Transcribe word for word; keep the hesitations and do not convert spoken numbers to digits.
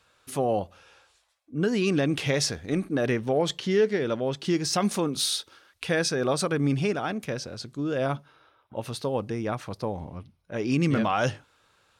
får ned i en eller anden kasse. Enten er det vores kirke, eller vores kirkesamfundskasse, eller også er det min helt egen kasse. Altså Gud er og forstår det, jeg forstår, og er enig med ja. mig.